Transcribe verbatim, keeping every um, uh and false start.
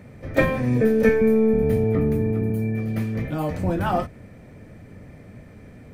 Now I'll point out